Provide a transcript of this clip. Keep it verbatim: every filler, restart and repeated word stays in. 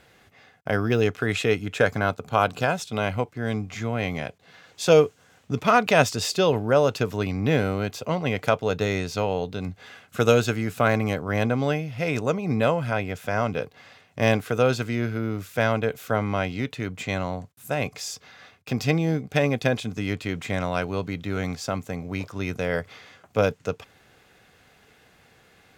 I really appreciate you checking out the podcast, and I hope you're enjoying it. So, the podcast is still relatively new. It's only a couple of days old, and for those of you finding it randomly, hey, let me know how you found it. And for those of you who found it from my YouTube channel, thanks. Continue paying attention to the YouTube channel. I will be doing something weekly there, but the